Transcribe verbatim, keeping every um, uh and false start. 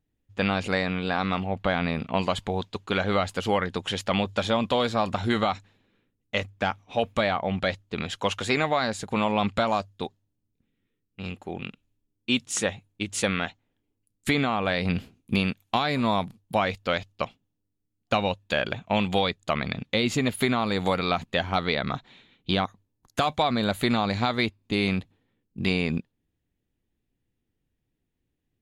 sitten naisleijonille M M-hopea, niin oltaisiin puhuttu kyllä hyvästä suorituksesta, mutta se on toisaalta hyvä, että hopea on pettymys, koska siinä vaiheessa, kun ollaan pelattu niin kuin itse itsemme finaaleihin, niin ainoa vaihtoehto tavoitteelle on voittaminen. Ei sinne finaaliin voida lähteä häviämään. Ja tapa, millä finaali hävittiin, niin